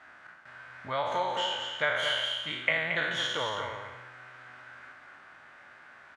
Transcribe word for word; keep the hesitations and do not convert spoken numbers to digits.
Well, folks, that's the end of the story.